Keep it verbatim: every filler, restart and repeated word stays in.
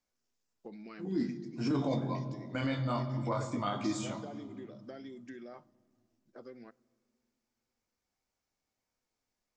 Comme moi, oui, je comprends. Mais maintenant, voici ma question. D'aller au-delà, d'aller au-delà, avec moi.